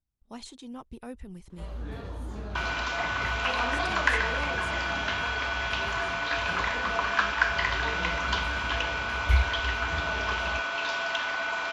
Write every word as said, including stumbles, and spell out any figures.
Why should you not be open with me?